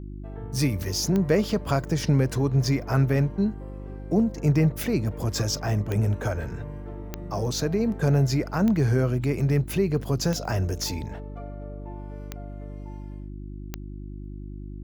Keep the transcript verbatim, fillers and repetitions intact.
Sie wissen, welche praktischen Methoden Sie anwenden und in den Pflegeprozess einbringen können. Außerdem können Sie Angehörige in den Pflegeprozess einbeziehen.